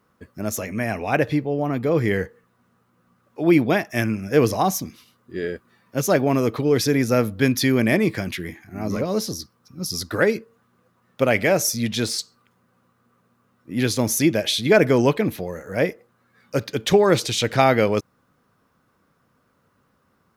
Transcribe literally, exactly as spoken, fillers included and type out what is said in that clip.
And it's like, man, why do people want to go here? We went and it was awesome. Yeah. That's like one of the cooler cities I've been to in any country. And I was mm-hmm. like, oh, this is, this is great. But I guess you just, you just don't see that shit. You got to go looking for it, right? A, a tourist to Chicago was